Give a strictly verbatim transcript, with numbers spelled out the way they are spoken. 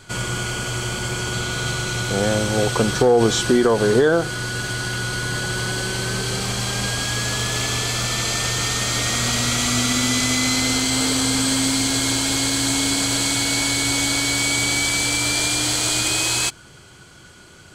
And we'll control the speed over here.